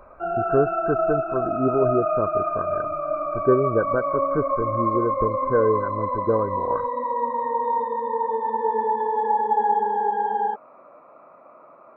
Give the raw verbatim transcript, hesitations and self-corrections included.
He cursed Crispin for the evil he had suffered from him, forgetting that but for Crispin he would have been carrion a month ago and more.